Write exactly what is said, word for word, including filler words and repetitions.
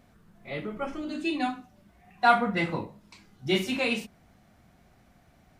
এরপর প্রশ্নবোধক চিহ্ন। তারপর দেখো জেসিকা